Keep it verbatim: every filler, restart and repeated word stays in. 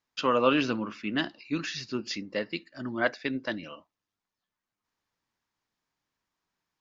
Sobredosis de morfina i un substitut sintètic anomenat fentanil.